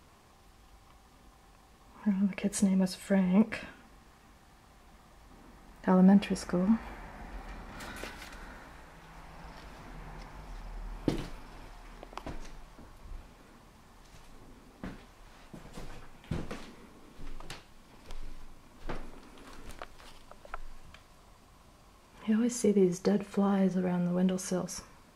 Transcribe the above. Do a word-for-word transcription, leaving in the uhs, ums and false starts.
Well, the kid's name was Frank. Elementary school. You always see these dead flies around the windowsills.